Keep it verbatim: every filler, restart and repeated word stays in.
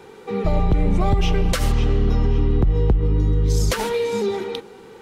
Devotion.